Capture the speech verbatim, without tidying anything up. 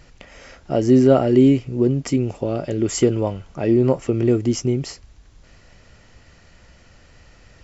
Aziza Ali Wen Jinhua and Lucien Wang Are YOU not familiar with These Names